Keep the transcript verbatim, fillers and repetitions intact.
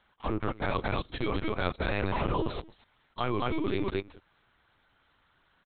hundred thousand, two hundred thousand handles, I would be willing to